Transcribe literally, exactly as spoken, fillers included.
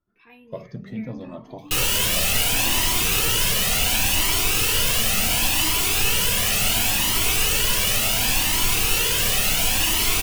brachte Peter seiner Tochter